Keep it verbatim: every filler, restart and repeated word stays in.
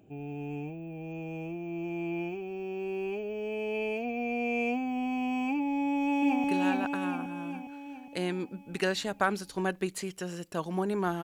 בגלל שהפעם זה תרומת ביצית, אז את ההורמונים